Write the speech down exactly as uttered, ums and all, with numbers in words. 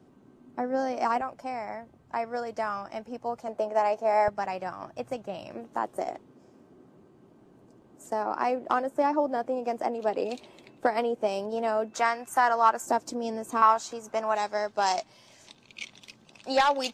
I really, I don't care. I really don't. And people can think that I care, but I don't. It's a game. That's it. So I honestly, I hold nothing against anybody for anything. You know, Jen said a lot of stuff to me in this house. She's been whatever, but yeah, we